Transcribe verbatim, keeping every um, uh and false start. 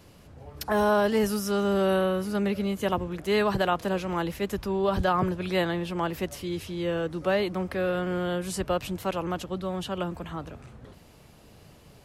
آه ليه زوز زوز امريكانيات يلعبوا بالكدا، واحده لعبت لها الجمعه اللي فاتت وواحده عملت بالكدا الجمعه اللي فاتت في في دبي. دونك جو سي با باش نتفرج على الماتش غدوه وان شاء الله نكون حاضره.